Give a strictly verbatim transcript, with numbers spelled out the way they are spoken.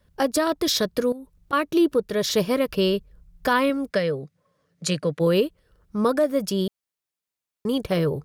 अजातशत्रु पाटलिपुत्र शहर खे क़ाइमु कयो, जेको पोइ मगध जी राॼधानी ठहियो।